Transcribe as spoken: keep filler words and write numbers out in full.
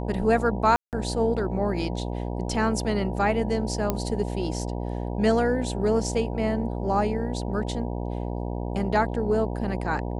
But whoever bought or sold or mortgaged, the townsmen invited themselves to the feast. Millers, real estate men, lawyers, merchants, and Doctor Will Kennicott.